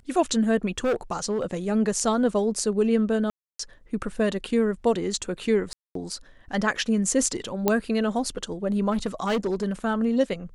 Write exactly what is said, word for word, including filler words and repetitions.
You've often heard me talk, Basil, of a younger son of old Sir William Bernard's who preferred a cure of bodies to a cure of souls, and actually insisted on working in a hospital when he might have idled in a family living.